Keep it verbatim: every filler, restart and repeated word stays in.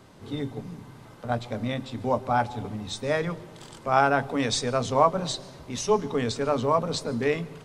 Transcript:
aqui com praticamente boa parte do Ministério, para conhecer as obras e, sob conhecer as obras, também